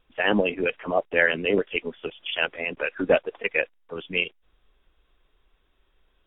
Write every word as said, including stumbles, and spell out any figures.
family who had come up there, and they were taking sips of champagne, but who got the ticket? It was me.